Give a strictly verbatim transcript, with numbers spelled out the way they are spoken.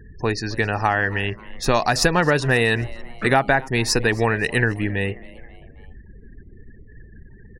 place is going to hire me. So I sent my resume in. They got back to me, said they wanted to interview me.